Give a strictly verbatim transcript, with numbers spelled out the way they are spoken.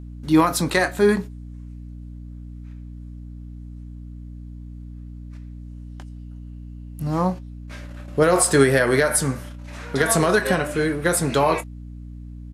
Do you want some cat food? No? What else do we have? We got some we got some other kind of food. We got some dog